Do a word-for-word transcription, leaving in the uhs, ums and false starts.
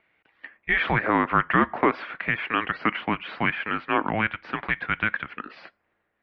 Usually, however, drug classification under such legislation is not related simply to addictiveness.